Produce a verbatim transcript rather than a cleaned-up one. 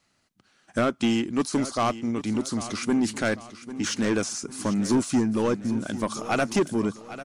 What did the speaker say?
Ja, die Nutzungsraten und die Nutzungsgeschwindigkeit, wie schnell das von so vielen Leuten einfach adaptiert wurde.